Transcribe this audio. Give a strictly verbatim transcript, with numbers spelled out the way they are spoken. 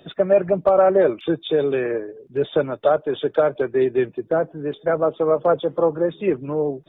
Știți că merg în paralel și cele de sănătate și cartea de identitate, deci treaba se va face progresiv, nu